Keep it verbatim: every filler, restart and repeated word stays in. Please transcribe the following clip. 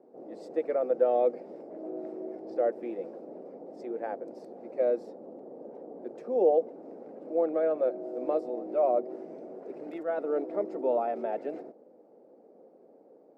You stick it on the dog, start feeding, see what happens. Because the tool, worn right on the, the muzzle of the dog, it can be rather uncomfortable, I imagine.